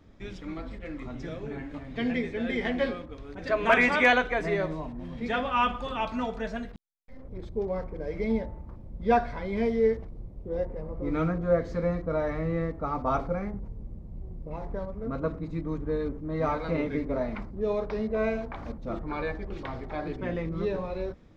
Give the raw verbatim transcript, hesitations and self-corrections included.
डंडी डंडी हैंडल। अच्छा, मरीज की हालत कैसी है? जब आपको आपने ऑपरेशन इसको वहाँ खिलाई गई है या खाई है, ये जो है क्या मतलब? इन्होंने जो एक्सरे कराए हैं ये कहाँ बाहर कराए हैं? बाहर क्या मतलब? मतलब किसी दूसरे उसमें या कहीं भी कराए हैं? ये और कहीं का है। अच्छा, हमारे यहाँ के कुछ पहले ये हमारे